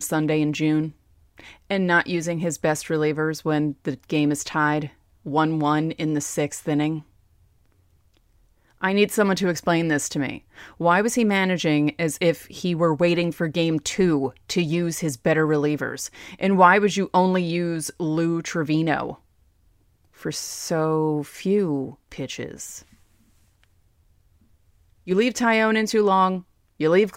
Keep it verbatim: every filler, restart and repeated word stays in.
Sunday in June, and not using his best relievers when the game is tied one one in the sixth inning? I need someone to explain this to me. Why was he managing as if he were waiting for game two to use his better relievers? And why would you only use Lou Trevino for so few pitches? You leave Taillon in too long. You leave